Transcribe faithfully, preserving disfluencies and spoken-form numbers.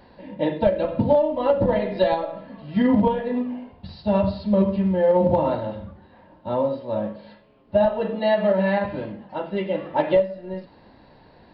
and threatened to blow my brains out, you wouldn't stop smoking marijuana. I was like, that would never happen. I'm thinking, I guess in this